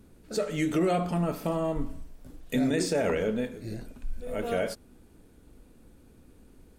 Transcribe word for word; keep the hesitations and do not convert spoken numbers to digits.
So you grew up on a farm in yeah, this area? Yeah. Okay.